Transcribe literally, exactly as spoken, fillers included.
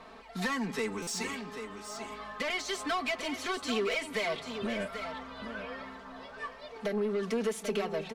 Then they will see. Then they will see. There is just no getting through to you, is there? Yeah. Then we will do this together.